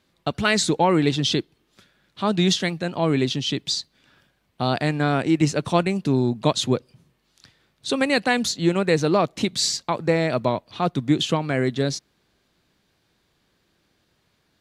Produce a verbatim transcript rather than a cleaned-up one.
applies to all relationships. How do you strengthen all relationships? Uh, and uh, it is according to God's word. So many times, you know, there's a lot of tips out there about how to build strong marriages.